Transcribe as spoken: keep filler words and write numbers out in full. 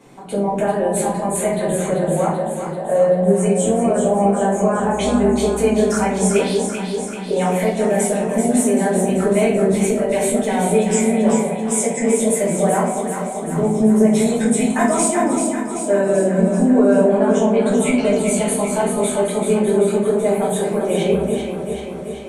cent trente-sept fois de voix. Euh, nous étions dans la voie rapide qui était neutralisée. Et en fait, d'un seul coup, c'est l'un de mes collègues qui s'est aperçu qu'il y a un véhicule circulé sur cette voie-là. Donc il nous a crié tout de suite « Attention !» euh, Du coup, euh, on a enjambé tout de suite la caissière centrale pour se retrouver de l'autre côté afin de se protéger.